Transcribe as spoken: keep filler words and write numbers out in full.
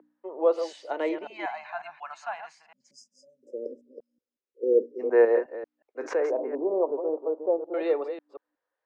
was an idea I had in Buenos Aires in the, uh, let's say, at the beginning of the twenty-first century. I was